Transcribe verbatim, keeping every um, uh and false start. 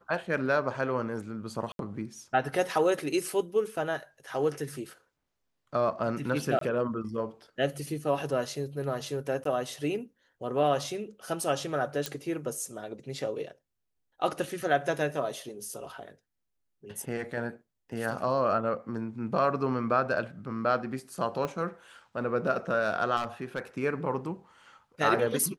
اخر لعبه حلوه نزلت بصراحه في بيس. بعد كده اتحولت لايد فوتبول، فانا اتحولت لفيفا. اه أنا- لعبت نفس فيفا الكلام بالظبط. لعبت فيفا واحد وعشرين اتنين وعشرين و23 و24 خمسة وعشرين ما لعبتهاش كتير، بس ما عجبتنيش قوي يعني. اكتر فيفا لعبتها تلاتة وعشرين الصراحه يعني. من سنة. هي كانت هي اه انا من برضه من بعد الف- من بعد بيس تسعتاشر وانا بدات العب فيفا كتير برضه. تقريبا نفس عجبتني.